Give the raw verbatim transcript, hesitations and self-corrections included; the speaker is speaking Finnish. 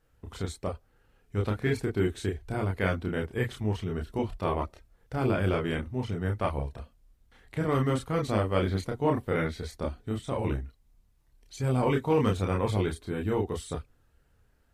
jota kristityiksi täällä kääntyneet ex-muslimit kohtaavat täällä elävien muslimien taholta. Kerroin myös kansainvälisestä konferenssista, jossa olin. Siellä oli kolmensadan osallistujan joukossa